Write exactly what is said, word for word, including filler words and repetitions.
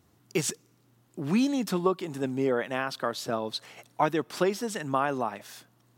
is we need to look into the mirror and ask ourselves, are there places in my life